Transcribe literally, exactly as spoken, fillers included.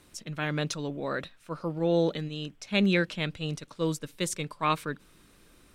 Environmental Award for her role in the ten-year campaign to close the Fisk and Crawford